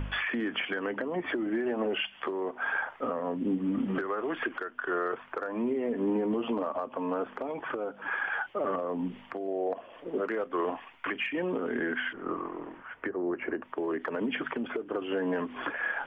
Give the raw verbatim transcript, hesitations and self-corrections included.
все члены комиссии уверены, что э, Беларуси как э, стране не нужна атомная станция э, по ряду причин, и, в первую очередь по экономическим соображениям.